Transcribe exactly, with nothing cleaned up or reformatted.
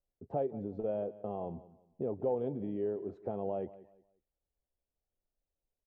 the Titans is that, um, you know, going into the year, it was kind of like,